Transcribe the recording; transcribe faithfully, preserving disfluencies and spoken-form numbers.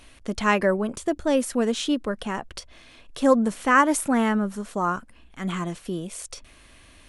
The tiger went to the place where the sheep were kept, killed the fattest lamb of the flock, and had a feast.